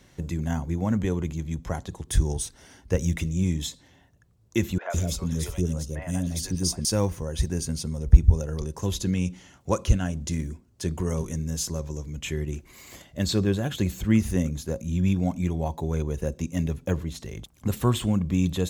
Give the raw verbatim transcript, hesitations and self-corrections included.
to do now. We want to be able to give you practical tools that you can use if you have some of those feelings like, man, I see this in myself, or I see this in some other people that are really close to me. What can I do to grow in this level of maturity? And so there's actually three things that we want you to walk away with at the end of every stage. The first one would be just